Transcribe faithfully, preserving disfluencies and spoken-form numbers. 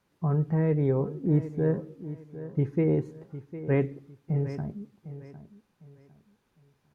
Ontario is a defaced red ensign.